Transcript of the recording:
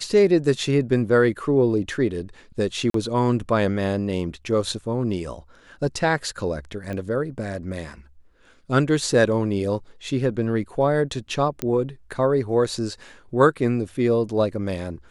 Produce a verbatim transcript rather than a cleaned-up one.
stated that she had been very cruelly treated, that she was owned by a man named Joseph O'Neill, a tax collector and a very bad man. Under said O'Neill, she had been required to chop wood, curry horses, work in the field like a man,